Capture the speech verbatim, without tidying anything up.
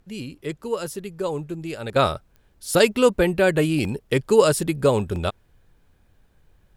ఇది ఎక్కువ అసిడిక్ గా ఉంటుంది అనగా సైక్లోపెంటాడఈన్ ఎక్కువ అసిడిక్ గా ఉంటుందా?